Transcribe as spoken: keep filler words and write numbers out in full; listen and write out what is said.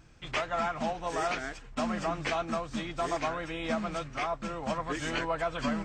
Burger and hold the last. Then we runs on no seeds on the run we be having to drop through order for two. I got a